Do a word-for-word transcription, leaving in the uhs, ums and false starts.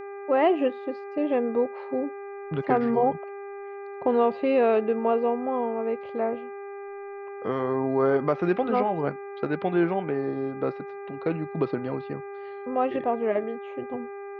Ouais, je sais, sais, j'aime beaucoup. De Ça quel me genre? manque. Qu'on en fait euh, de moins en moins avec l'âge. Euh, ouais, bah ça dépend des Non, gens en vrai. Ça dépend des gens, mais bah c'est ton cas du coup, bah c'est le mien aussi, hein. Moi, j'ai Et perdu l'habitude, hein.